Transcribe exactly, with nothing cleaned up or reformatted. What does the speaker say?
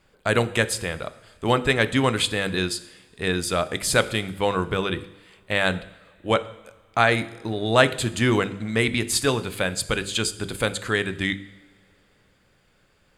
I don't get stand-up. The one thing I do understand is is uh, accepting vulnerability. And what I like to do, and maybe it's still a defense, but it's just the defense created the